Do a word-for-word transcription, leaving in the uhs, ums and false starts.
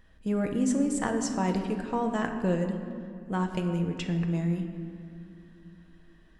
"You are easily satisfied if you call that good," laughingly returned Mary.